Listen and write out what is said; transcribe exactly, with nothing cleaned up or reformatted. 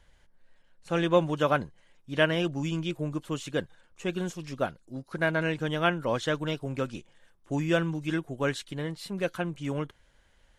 설리번 보좌관은 이란의 무인기 공급 소식은 최근 수주간 우크라이나를 겨냥한 러시아군의 공격이 보유한 무기를 고갈시키는 심각한 비용을